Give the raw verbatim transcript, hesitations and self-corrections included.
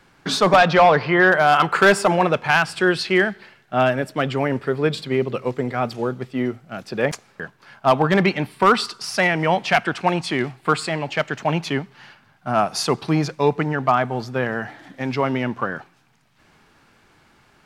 We're so glad you all are here. Uh, I'm Chris. I'm one of the pastors here, uh, and it's my joy and privilege to be able to open God's Word with you uh, today. Uh, we're going to be in First Samuel chapter twenty-two. First Samuel chapter twenty-two. Uh, so please open your Bibles there and join me in prayer.